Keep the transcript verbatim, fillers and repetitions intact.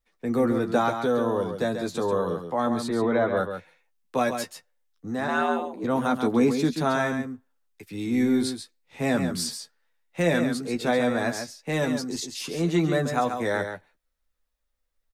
then go to the doctor or the dentist or pharmacy or whatever. But now you don't have to waste your time if you use Hims. Hims, H I M S, Hims is changing men's healthcare